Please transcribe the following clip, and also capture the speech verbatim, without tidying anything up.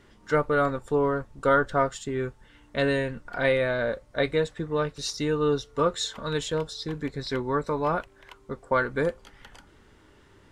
drop it on the floor, guard talks to you, and then I uh, I guess people like to steal those books on the shelves too because they're worth a lot, or quite a bit.